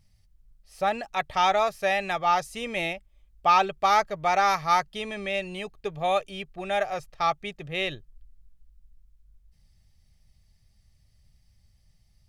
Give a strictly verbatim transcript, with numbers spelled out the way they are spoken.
सन् अठारह सए नबासीमे, पाल्पाक बड़ाहाकिममे नियुक्त भऽ ई पुनर्स्थापित भेल।